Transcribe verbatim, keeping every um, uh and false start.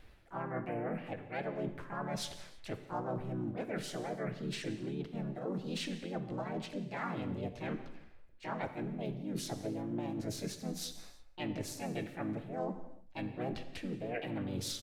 Farmer Bear had readily promised to follow him whithersoever he should lead him, though he should be obliged to die in the attempt. Jonathan made use of the young man's assistance and descended from the hill and went to their enemies.